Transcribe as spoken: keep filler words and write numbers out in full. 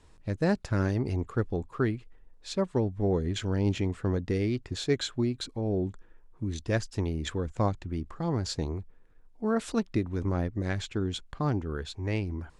At that time, in Cripple Creek, several boys ranging from a day to six weeks old, whose destinies were thought to be promising, were afflicted with my master's ponderous name.